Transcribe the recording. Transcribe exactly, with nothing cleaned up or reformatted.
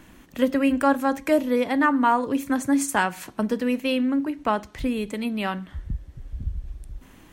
Rydw i'n gorfod gyrru yn aml wythnos nesaf, ond dydw i ddim yn gwybod pryd yn union.